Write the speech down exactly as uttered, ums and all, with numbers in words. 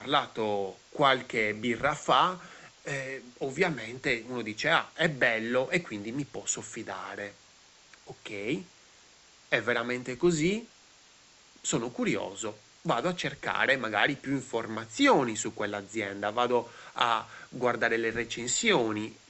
parlato qualche birra fa, eh, ovviamente uno dice ah, è bello e quindi mi posso fidare. Ok, è veramente così? Sono curioso, vado a cercare magari più informazioni su quell'azienda, vado a guardare le recensioni,